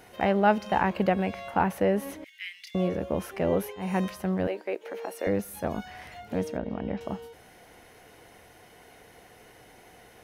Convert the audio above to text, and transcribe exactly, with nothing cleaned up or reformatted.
I loved the academic classes and musical skills. I had some really great professors, so it was really wonderful.